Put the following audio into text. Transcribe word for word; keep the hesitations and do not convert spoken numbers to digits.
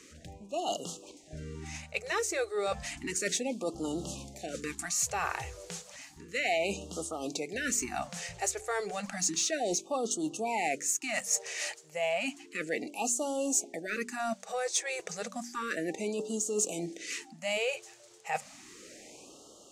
does. Ignacio grew up in a section of Brooklyn called Bedford-Stuy. They, referring to Ignacio, has performed one-person shows, poetry, drag, skits. They have written essays, erotica, poetry, political thought, and opinion pieces, and they have